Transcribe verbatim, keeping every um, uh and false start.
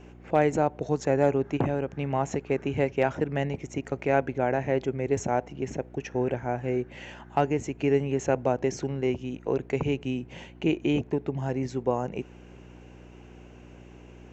फ़ाइज़ा बहुत ज़्यादा रोती है और अपनी माँ से कहती है कि आखिर मैंने किसी का क्या बिगाड़ा है जो मेरे साथ ये सब कुछ हो रहा है। आगे से किरण ये सब बातें सुन लेगी और कहेगी कि एक तो तुम्हारी ज़ुबान